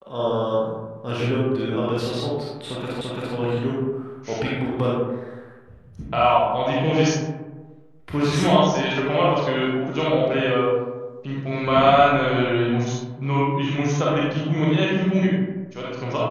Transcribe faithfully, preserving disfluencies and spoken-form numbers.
un, un jeune homme de un mètre soixante, cent quatre-vingts kilos, en ping-pong ballon. Alors, on dit pongiste. Excuse-moi, hein, Pongiste. c'est, je le prends mal parce que beaucoup de gens m'ont appelé euh, Ping Pong Man, euh, ils m'ont juste, no- ils m'ont juste appelé Ping Pong, ils m'ont dit, Eh, Ping Pong, tu vois, des trucs comme ça.